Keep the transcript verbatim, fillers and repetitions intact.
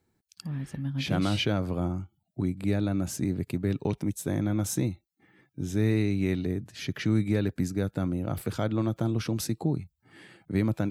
וואי, זה מרגש. שנה שעברה, הוא הגיע לנשיא וקיבל אות מצטיין הנשיא. זה ילד שכשהוא הגיע לפסגת אמיר, אף אחד לא נתן לו שום סיכוי. ואם אתה